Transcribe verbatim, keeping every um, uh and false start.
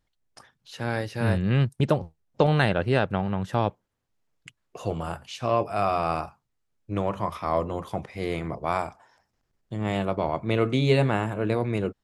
ใช่ใช่อืมมีตรงตรงไหนเหรอที่แบบน้องน้องชอบผมอะชอบเอ่อโน้ตของเขาโน้ตของเพลงแบบว่ายังไงเราบอกว่าเมโลดี้ได้ไหมเราเรียกว่าเมโล